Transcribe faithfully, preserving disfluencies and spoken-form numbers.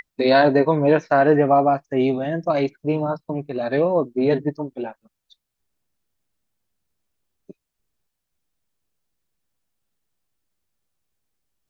तो यार देखो, मेरे सारे जवाब आज सही हुए हैं, तो आइसक्रीम आज तुम खिला रहे हो और बियर भी तुम पिला रहे